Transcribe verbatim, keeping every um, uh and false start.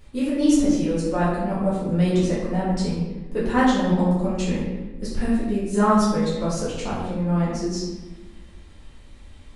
Even these petioles of life could not ruffle the Major's equanimity, but Paganel, on the contrary, was perfectly exasperated by such trifling annoyances.